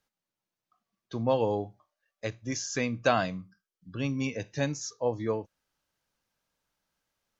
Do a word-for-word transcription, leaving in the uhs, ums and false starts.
Tomorrow, at this same time, bring me a tenth of your